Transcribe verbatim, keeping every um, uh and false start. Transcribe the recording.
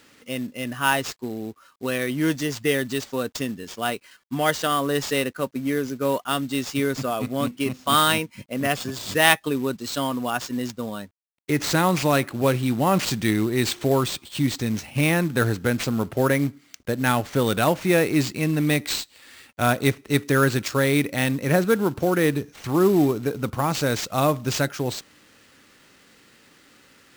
in, in high school where you're just there just for attendance. Like Marshawn Lynch said a couple years ago, I'm just here so I won't get fined. And that's exactly what Deshaun Watson is doing. It sounds like what he wants to do is force Houston's hand. There has been some reporting that now Philadelphia is in the mix uh, if if there is a trade. And it has been reported through the, the process of the sexual